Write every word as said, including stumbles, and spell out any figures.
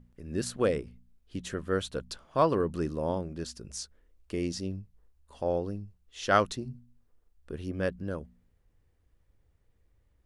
In this way, he traversed a tolerably long distance, gazing, calling, shouting, but he met no